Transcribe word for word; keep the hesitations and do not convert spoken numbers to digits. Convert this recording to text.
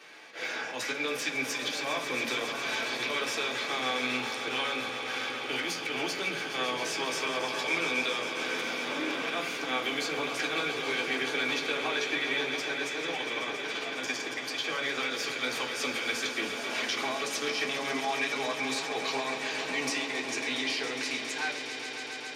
aus Ländern zieht in die Schaf und äh, ich glaube, dass ähm, wir wollen bewusst, bewussten, äh, was, was äh, kommen und äh, ja, äh, wir müssen von das lernen. Wir, wir können nicht äh, alle Spiele gewinnen bis zum letzten Saison. Es gibt sicher einige Sachen, dass wir vielleicht verbessern für das nächste Spiel. Es ist klar, dass zwischen Jungen und Mann nicht erwarten muss. Klar, neun Siege in der Serie ist schön gewesen.